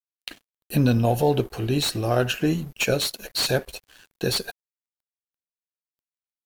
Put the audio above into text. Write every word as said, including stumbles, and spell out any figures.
In the novel, the police largely just accept this